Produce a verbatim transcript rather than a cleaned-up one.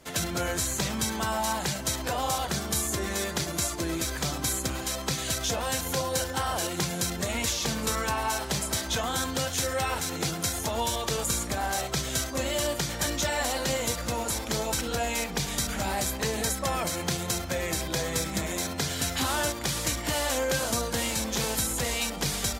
Mercy, my God and sinners reconcile. Joyful are you, nations rise. Join the triumph for the sky. With angelic hosts proclaim, Christ is born in Bethlehem. Hark, the herald angels sing,